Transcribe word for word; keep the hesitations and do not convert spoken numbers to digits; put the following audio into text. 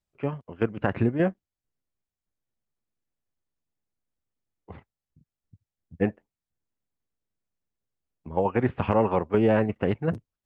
أفريقيا غير بتاعت ليبيا. انت، ما هو غير الصحراء الغربية يعني بتاعتنا.